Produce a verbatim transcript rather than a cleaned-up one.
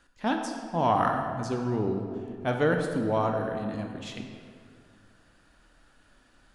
Cats are, as a rule, averse to water in every shape.